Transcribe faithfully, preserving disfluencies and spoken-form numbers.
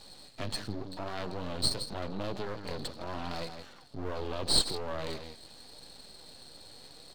and who I was, that my mother and I were a love story.